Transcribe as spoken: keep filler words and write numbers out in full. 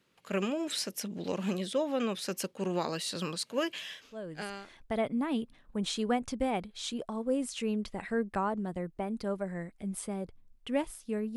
в Криму, все це було організовано, все це курувалося з Москви. But at night, when she went to bed, she always dreamed that her godmother bent over her and said, "Dress your